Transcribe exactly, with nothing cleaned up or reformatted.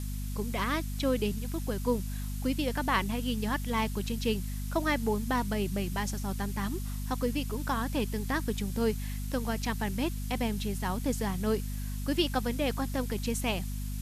cũng đã trôi đến những phút cuối cùng. Quý vị và các bạn hãy ghi nhớ hotline của chương trình không hai bốn ba bảy bảy ba sáu sáu tám tám, hoặc quý vị cũng có thể tương tác với chúng tôi thông qua trang fanpage ép em chín sáu Thời sự Hà Nội. Quý vị có vấn đề quan tâm cần chia sẻ,